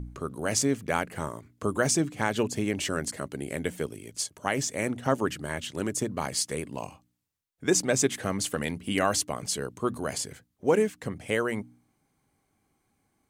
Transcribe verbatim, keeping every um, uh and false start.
Progressive dot com. Progressive Casualty Insurance Company and Affiliates. Price and coverage match limited by state law. This message comes from N P R sponsor Progressive. What if comparing